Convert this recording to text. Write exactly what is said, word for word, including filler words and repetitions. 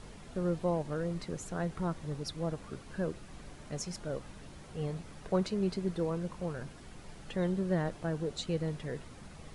the revolver into a side pocket of his waterproof coat as he spoke, and, pointing me to the door in the corner, turned to that by which he had entered.